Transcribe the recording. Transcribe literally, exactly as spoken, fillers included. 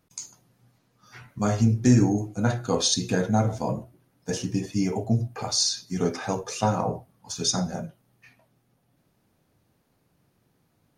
Mae hi'n byw yn agos i Gaernarfon, felly bydd hi o gwmpas i roid help llaw os oes angen.